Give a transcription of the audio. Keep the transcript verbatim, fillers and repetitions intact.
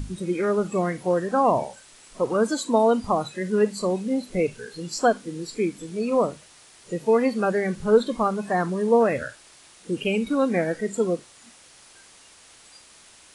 into the Earl of Dorincourt at all, but was a small impostor who had sold newspapers and slept in the streets of New York before his mother imposed upon the family lawyer, who came to America to look